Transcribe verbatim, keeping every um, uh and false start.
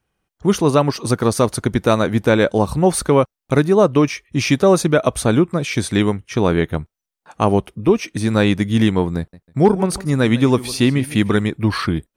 Вышла замуж за красавца-капитана Виталия Лохновского, родила дочь и считала себя абсолютно счастливым человеком. А вот дочь Зинаиды Гелимовны Мурманск ненавидела всеми фибрами души.